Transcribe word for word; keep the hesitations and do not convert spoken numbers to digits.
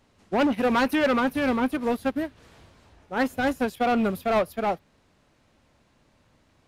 One, hit him on two, hit him on two, hit him on two, blow up here. Nice, nice, nice, spread out on them, spread out, spread out.